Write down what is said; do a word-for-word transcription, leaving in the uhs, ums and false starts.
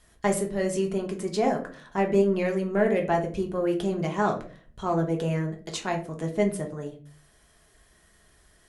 "I suppose you think it's a joke, our being nearly murdered by the people we came to help," Paula began, a trifle defensively.